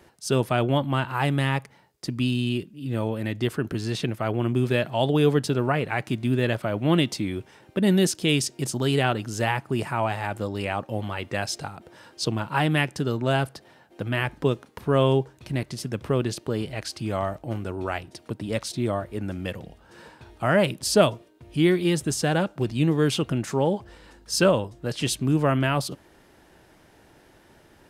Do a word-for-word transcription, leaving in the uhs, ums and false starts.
So if I want my iMac to be, you know, in a different position, if I want to move that all the way over to the right, I could do that if I wanted to. But in this case, it's laid out exactly how I have the layout on my desktop. So my iMac to the left, the MacBook Pro connected to the Pro Display X T R on the right, with the X T R in the middle. All right, so here is the setup with universal control. So let's just move our mouse.